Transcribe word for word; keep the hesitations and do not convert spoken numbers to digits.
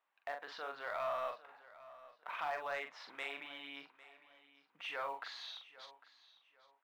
Episodes are up. Highlights, maybe. Jokes.